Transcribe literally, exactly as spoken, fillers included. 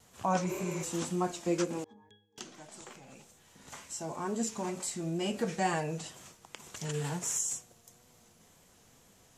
Obviously this is much bigger than but that's okay. So I'm just going to make a bend in this.